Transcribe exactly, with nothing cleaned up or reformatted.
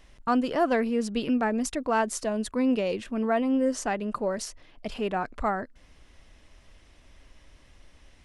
On the other, he was beaten by Mister Gladstone's Greengage when running the deciding course at Haydock Park.